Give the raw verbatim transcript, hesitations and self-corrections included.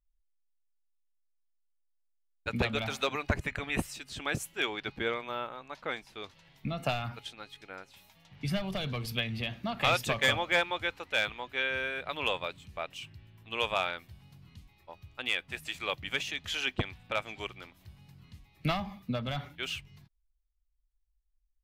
Dlatego Dobra. też dobrą taktyką jest się trzymać z tyłu i dopiero na, na końcu no ta. zaczynać grać. I znowu toybox będzie. No okej, okay, Ale spoko. czekaj, mogę, mogę to ten, mogę anulować, patrz. Anulowałem. O, a nie, ty jesteś w lobby. Weź się krzyżykiem w prawym górnym. No, dobra. Już?